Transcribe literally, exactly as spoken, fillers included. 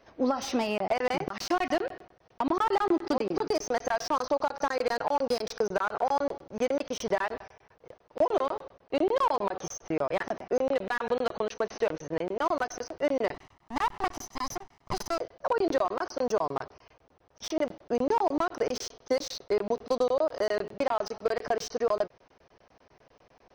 ulaşmayı evet. başardım. Ama hala mutlu değilim. Mutlu değilsin mesela şu an sokaktan yürüyen on genç kızdan, on yirmi kişiden onu ünlü olmak istiyor. Yani tabii. Ünlü, ben bunu da konuşmak istiyorum sizinle. Ünlü olmak istiyorsun, ünlü. Ne yapmak istiyorsun? İşte oyuncu olmak, sunucu olmak. Şimdi ünlü olmakla eşittir e, mutluluğu e, birazcık böyle karıştırıyor olabilir.